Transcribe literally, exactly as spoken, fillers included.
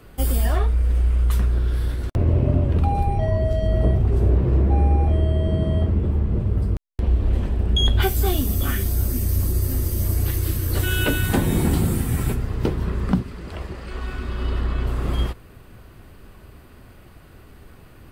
갈게요. 핫사입니다.